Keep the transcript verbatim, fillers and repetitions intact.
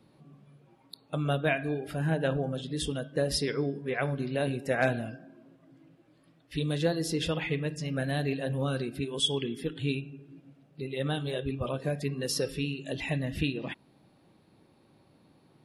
أما بعد، فهذا هو مجلسنا التاسع بعون الله تعالى في مجالس شرح متن منال الأنوار في أصول الفقه للإمام أبي البركات النسفي الحنفي رحمه